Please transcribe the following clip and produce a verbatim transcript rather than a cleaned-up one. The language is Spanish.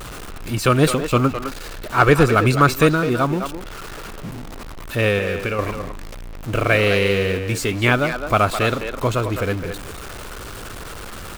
Y son eso, son a veces la misma escena, digamos, eh, pero rediseñada para ser cosas diferentes.